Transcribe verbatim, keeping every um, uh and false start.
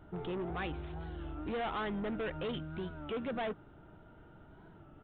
Gaming Mice. We are on number eight, the Gigabyte